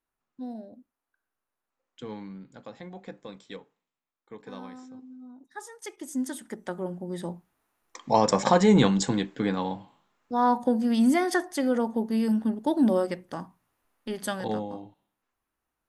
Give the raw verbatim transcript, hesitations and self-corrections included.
어. 좀 약간 행복했던 기억 그렇게 남아 아, 있어. 사진 찍기 진짜 좋겠다, 그럼 거기서. 맞아, 사진이 엄청 예쁘게 나와. 와, 거기 인생샷 찍으러 거기 꼭 넣어야겠다. 일정에다가. 어,